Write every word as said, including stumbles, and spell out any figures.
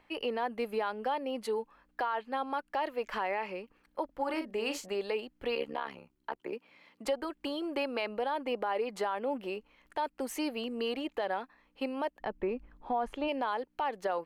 ਇਹਨਾਂ ਦਿਵਿਆਂਗਾਂ ਨੇ ਜੋ ਕਾਰਨਾਮਾ ਕਰ ਵਿਖਾਇਆ ਹੈ ਉਹ ਪੂਰੇ ਦੇਸ਼ ਦੇ ਲਈ ਪ੍ਰੇਰਨਾ ਹੈ ਅਤੇ ਜਦੋਂ ਟੀਮ ਦੇ ਮੈਂਬਰਾਂ ਦੇ ਬਾਰੇ ਜਾਣੋਗੇ ਤਾਂ ਤੁਸੀਂ ਵੀ ਮੇਰੀ ਤਰ੍ਹਾਂ ਹਿੰਮਤ ਅਤੇ ਹੌਸਲੇ ਨਾਲ ਭਰ ਜਾਓ।